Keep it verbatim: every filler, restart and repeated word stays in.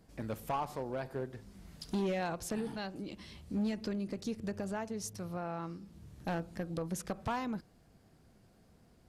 in the fossil record. И абсолютно нету никаких доказательств как бы в ископаемых.